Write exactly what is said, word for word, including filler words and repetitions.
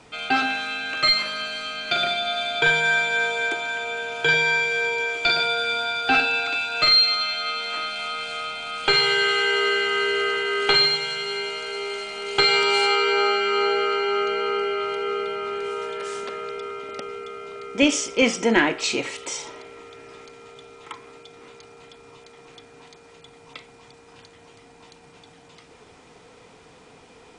This is the night shift.